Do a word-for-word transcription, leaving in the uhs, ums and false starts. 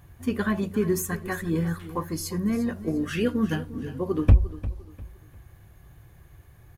L'intégralité de sa carrière professionnelle aux Girondins de Bordeaux.